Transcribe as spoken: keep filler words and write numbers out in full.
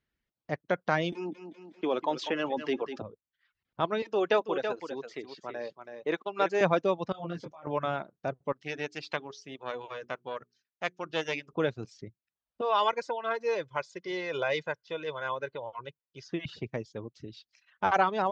একটা টাইম কি বলে কনস্ট্রেন্টের মধ্যেই করতে হবে। আমরা কিন্তু ওটাও করে ফেলছি, বুঝছিস? মানে এরকম না যে হয়তো প্রথমে মনে হচ্ছে পারবো না, তারপর ধীরে ধীরে চেষ্টা করছি ভয় ভয়ে, তারপর এক পর্যায়ে যা কিন্তু করে ফেলছি। তো আমার কাছে মনে হয় যে ভার্সিটি লাইফ অ্যাকচুয়ালি মানে আমাদেরকে অনেক কিছুই শিখাইছে, বুঝছিস? আর আমি